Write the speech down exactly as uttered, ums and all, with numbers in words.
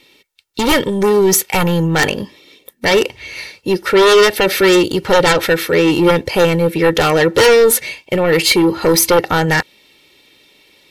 you didn't lose any money, right? You created it for free, you put it out for free, you didn't pay any of your dollar bills in order to host it on that